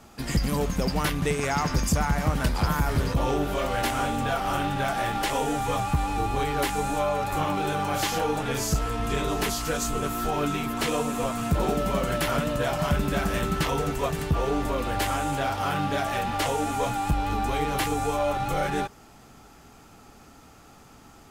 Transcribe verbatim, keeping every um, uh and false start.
You hope that one day I'll retire on an island. Over and under, under and over. The weight of the world crumbling my shoulders. Dealing with stress with a four-leaf clover. Over and under, under and over. Over and under, under and over. The weight of the world burdened.